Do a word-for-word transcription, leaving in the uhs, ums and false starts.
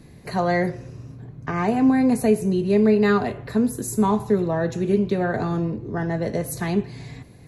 color. I am wearing a size medium right now. It comes small through large. We didn't do our own run of it this time.